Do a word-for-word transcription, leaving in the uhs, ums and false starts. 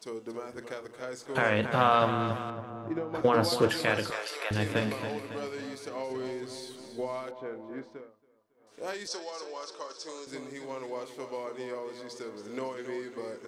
So DeMatha Catholic High School. All right. Um, you know, I want to switch categories again. I think. My older brother used to always watch and used to. I used to want to watch cartoons and he wanted to watch football and he always used to annoy me, but